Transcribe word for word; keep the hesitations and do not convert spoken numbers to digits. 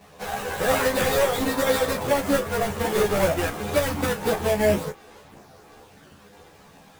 Il est derrière, il est derrière les trois autres pour l'instant, il est derrière. vingt-cinq performances.